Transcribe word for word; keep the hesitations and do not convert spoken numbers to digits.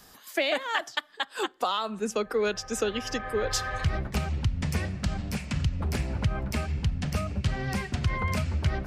Pferd. Bam, das war gut. Das war richtig gut.